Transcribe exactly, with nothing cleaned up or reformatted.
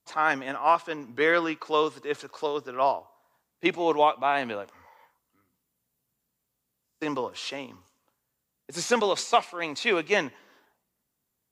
time and often barely clothed, if clothed at all. People would walk by and be like, symbol of shame. It's a symbol of suffering too. Again,